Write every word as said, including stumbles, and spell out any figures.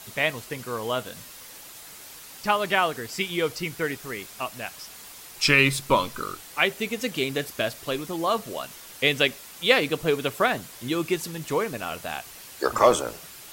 The band was Thinker eleven. Tyler Gallagher, C E O of Team thirty-three, up next. Chase Bunker. I think it's a game that's best played with a loved one. And it's like, yeah, you can play with a friend, and you'll get some enjoyment out of that. Your cousin.